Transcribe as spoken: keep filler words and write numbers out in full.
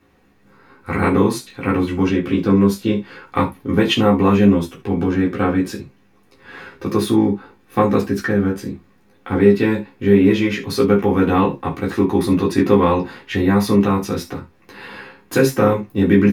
Radosť, radosť v Božej prítomnosti a večná blaženosť po Božej pravici. Toto sú fantastické veci. A viete, že Ježiš o sebe povedal, a pred chvíľkou som to citoval, že ja som tá cesta. Cesta je biblická